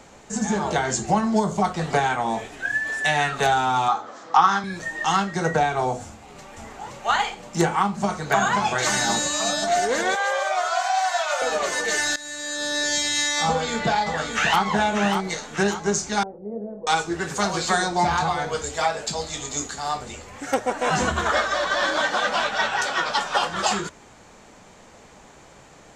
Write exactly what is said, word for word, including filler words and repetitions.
This is it, guys. One more fucking battle, and uh, I'm I'm gonna battle. What? Yeah, I'm fucking battling right now. Who are you battling? I'm battling this, this guy. Uh, we've been friends a very long time. With the guy that told you to do comedy.